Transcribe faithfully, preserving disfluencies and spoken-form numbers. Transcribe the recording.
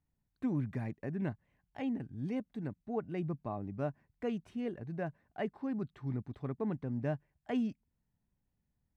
tour guide ꯑꯗꯨꯅ ꯑꯩꯅ ꯂꯦꯞꯇꯨꯅ ꯄꯣꯠ ꯂꯩꯕ ꯄꯥꯝꯂꯤꯕ ꯀꯩꯊꯦꯜ ꯑꯗꯨꯗ ꯑꯩꯈꯣꯏꯕꯨ ꯊꯨꯅ ꯄꯨꯊꯣꯔꯛꯄ ꯃꯇꯝꯗ ꯑꯩ